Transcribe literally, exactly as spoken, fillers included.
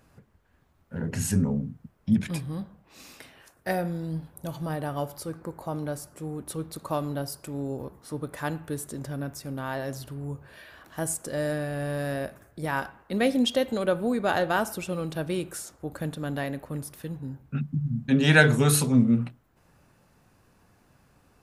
äh, Gesinnung gibt. Mhm. Ähm, nochmal darauf zurückbekommen, dass du zurückzukommen, dass du so bekannt bist international. Also du hast äh, ja, in welchen Städten oder wo überall warst du schon unterwegs? Wo könnte man deine Kunst finden? In jeder größeren